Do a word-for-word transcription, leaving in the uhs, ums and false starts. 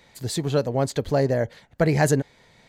the superstar that wants to play there, but he has an